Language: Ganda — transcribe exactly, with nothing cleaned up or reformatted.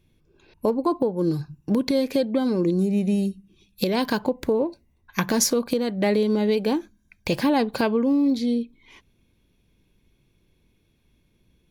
Obukopo buno buteekeddwa mu lunyiriri era akakopo akasookera ddala emabega tekalabika bulungi.